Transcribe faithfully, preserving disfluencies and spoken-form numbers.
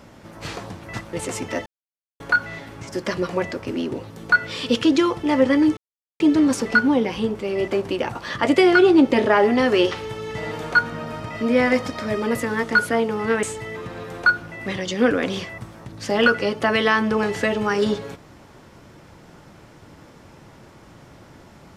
Necesita. Si tú estás más muerto que vivo. Es que yo, la verdad, no entiendo el masoquismo de la gente de verte ahí tirado. A ti te deberían enterrar de una vez. Un día de esto tus hermanas se van a cansar y no van a ver. Bueno, yo no lo haría. ¿Sabes lo que es estar velando a un enfermo ahí?